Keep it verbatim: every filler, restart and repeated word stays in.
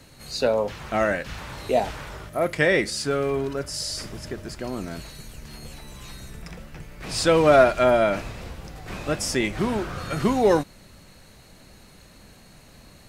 So. All right. Yeah. Okay, so let's let's get this going then. So, uh, uh, let's see who who or